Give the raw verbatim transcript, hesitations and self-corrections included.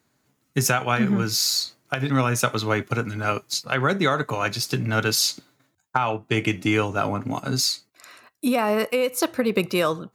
Is that why mm-hmm. it was... I didn't realize that was why you put it in the notes. I read the article. I just didn't notice how big a deal that one was. Yeah, it's a pretty big deal.